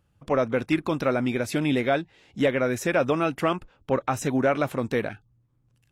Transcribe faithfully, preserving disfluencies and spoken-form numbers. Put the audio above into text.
por advertir contra la migración ilegal y agradecer a Donald Trump por asegurar la frontera.